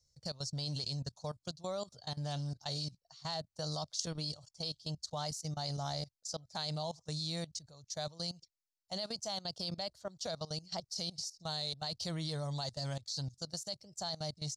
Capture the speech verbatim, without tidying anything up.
I was mainly in the corporate world, and then I had the luxury of taking twice in my life some time off a year to go traveling. And every time I came back from traveling, I changed my, my career or my direction. So the second time I did